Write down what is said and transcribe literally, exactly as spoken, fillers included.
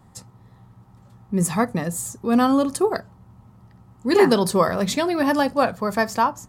Miz Harkness went on a little tour. Really yeah. little tour. Like, she only had, like, what, four or five stops?